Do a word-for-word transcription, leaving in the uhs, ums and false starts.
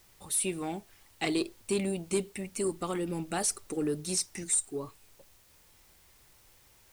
suivant, elle est élue députée au Parlement basque pour le Guipuscoa.